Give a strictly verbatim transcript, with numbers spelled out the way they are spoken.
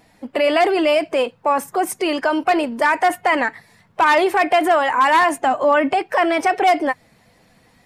trailer व्हीले येथे POCSO steel कंपनीत जात असताना पाळी फाट्याजवळ आला असता ओव्हरटेक करण्याच्या प्रयत्नात